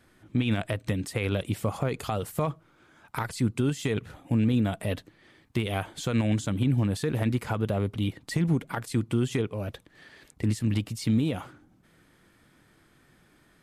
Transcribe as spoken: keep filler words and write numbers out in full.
mener, at den taler i for høj grad for aktiv dødshjælp. Hun mener, at det er sådan nogen som hende, hun er selv handicappet, der vil blive tilbudt aktiv dødshjælp, og at det ligesom legitimerer